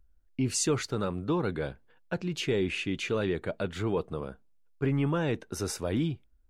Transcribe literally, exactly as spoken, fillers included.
И все, что нам дорого, отличающее человека от животного, принимает за свои